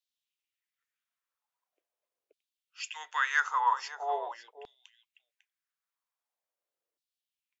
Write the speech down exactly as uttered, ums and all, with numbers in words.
что поехала в школу ютуб